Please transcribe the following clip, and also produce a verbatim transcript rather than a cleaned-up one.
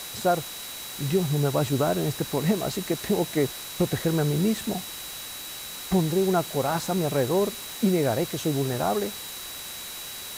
Dios no me va a ayudar en este problema, así que tengo que protegerme a mí mismo. Pondré una coraza a mi alrededor y negaré que soy vulnerable.